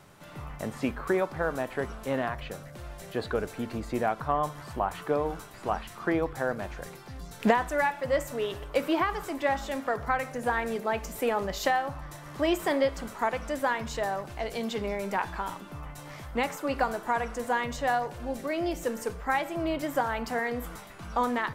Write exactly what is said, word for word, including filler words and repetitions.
and see Creo Parametric in action. Just go to ptc.com slash go slash Creo Parametric. That's a wrap for this week. If you have a suggestion for a product design you'd like to see on the show, please send it to product design show at engineering dot com. Next week on the Product Design Show, we'll bring you some surprising new design turns on that